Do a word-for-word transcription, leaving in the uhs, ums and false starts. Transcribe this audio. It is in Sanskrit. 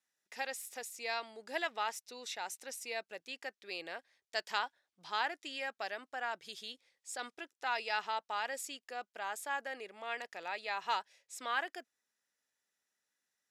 खरस्थस्य मुघलवास्तुशास्त्रस्य प्रतीकत्वेन तथा भारतीयपरम्पराभिः सम्पृक्तायाः पारसीकप्रासादनिर्माणकलायाः स्मारक